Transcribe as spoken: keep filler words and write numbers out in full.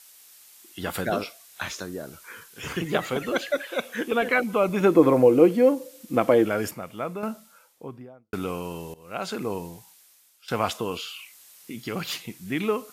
Για φέτος. Α, στα διάλογα. Για φέτος. Και να κάνει το αντίθετο δρομολόγιο, να πάει δηλαδή στην Ατλάντα, ο Ντιάντζελο Ράσελ, ο σεβαστός ή και όχι Ντίλο,